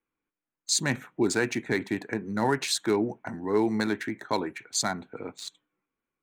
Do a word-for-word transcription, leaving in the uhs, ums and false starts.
Smith was educated at Norwich School and Royal Military College, Sandhurst.